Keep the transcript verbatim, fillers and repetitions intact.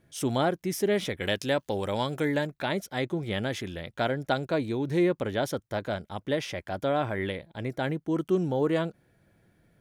सुमार तिसऱ्या शेंकड्यांतल्या पौरवांकडल्यान कांयच आयकूंक येनाशिल्लें कारण तांकां यौधेय प्रजासत्ताकान आपल्या शेकातळा हाडले आनी तांणी परतून मौर्यांक